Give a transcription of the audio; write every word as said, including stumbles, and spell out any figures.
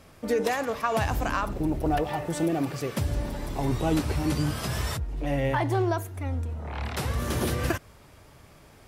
جدان وحاول أفرع أب ونقولنا وحنا كوسا منا مكسي I will buy you candy. I don't love candy.